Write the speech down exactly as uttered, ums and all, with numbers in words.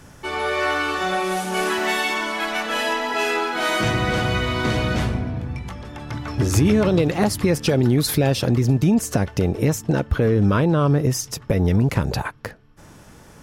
Sie hören den S B S German News Flash an diesem Dienstag, den ersten April. Mein Name ist Benjamin Kantak.